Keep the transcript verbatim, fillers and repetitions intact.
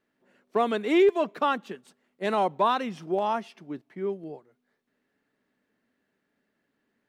from an evil conscience, and our bodies washed with pure water.